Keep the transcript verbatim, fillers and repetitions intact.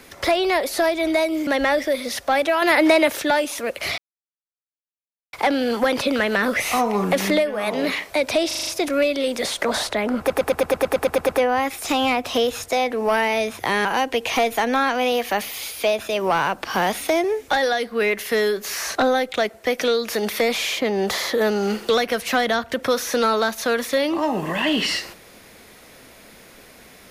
Playing outside, and then my mouth with a spider on it, and then a fly through um went in my mouth. Oh, it flew no. in. It tasted really disgusting. The, the, the, the, the, the worst thing I tasted was uh, because I'm not really a fizzy water person. I like weird foods. I like like pickles and fish, and um like I've tried octopus and all that sort of thing. Oh, right.